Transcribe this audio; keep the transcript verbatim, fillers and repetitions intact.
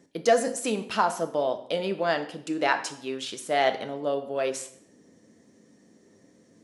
It doesn't seem possible anyone could do that to you, she said in a low voice.